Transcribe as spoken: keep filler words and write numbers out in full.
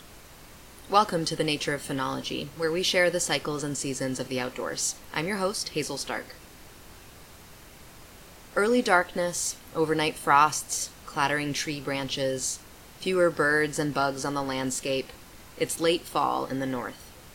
Welcome to the Nature of Phenology, where we share the cycles and seasons of the outdoors. I'm your host, Hazel Stark. Early darkness, overnight frosts, clattering tree branches, fewer birds and bugs on the landscape. It's late fall in the north.